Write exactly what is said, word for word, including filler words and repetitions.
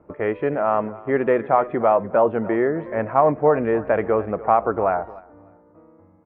location. I'm here today to talk to you about Belgian beers and how important it is that it goes in the proper glass.